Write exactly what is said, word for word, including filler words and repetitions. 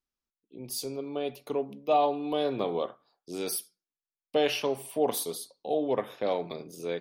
In Cinematic Drop-Down Maneuver, the Special Forces overwhelmed the